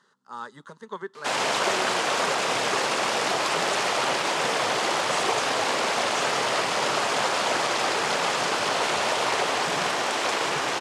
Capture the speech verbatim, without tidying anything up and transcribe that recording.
Uh, you can think of it like...